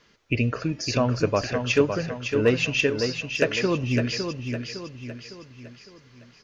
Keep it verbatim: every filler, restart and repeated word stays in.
It includes it songs includes about songs her children, about her relationships, relationships, sexual abuse, sexual abuse, sexual abuse, sexual abuse.